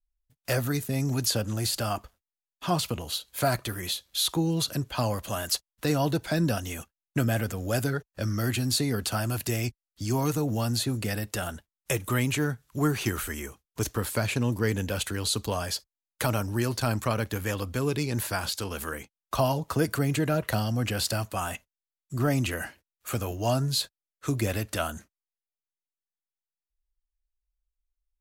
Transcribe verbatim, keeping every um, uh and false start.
everything would suddenly stop. Hospitals, factories, schools, and power plants, they all depend on you. No matter the weather, emergency, or time of day, you're the ones who get it done. At Grainger, we're here for you with professional-grade industrial supplies. Count on real-time product availability and fast delivery. Call, click Grainger dot com, or just stop by. Grainger, for the ones who get it done.